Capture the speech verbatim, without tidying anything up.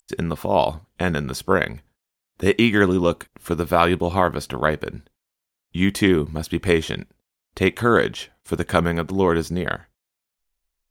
in the fall and in the spring. They eagerly look for the valuable harvest to ripen. You too must be patient. Take courage, for the coming of the Lord is near.